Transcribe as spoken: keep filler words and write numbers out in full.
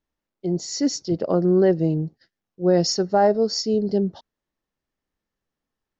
insisted on living where survival seemed impossible.